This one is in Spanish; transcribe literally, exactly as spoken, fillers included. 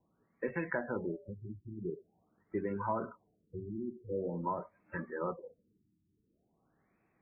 Es el caso de Stephen King, Stephen Hawking, Lee Moore and otros.